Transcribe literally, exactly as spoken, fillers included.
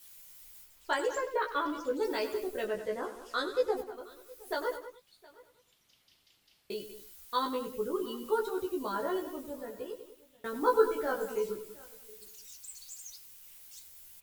పని పట్ల ఆమెకున్న నైతిక ప్రవర్తన, అంకిత సమర్ ఆమె ఇప్పుడు ఇంకో చోటికి మారాలనుకుంటుందంటే నమ్మబుద్ధి కావట్లేదు.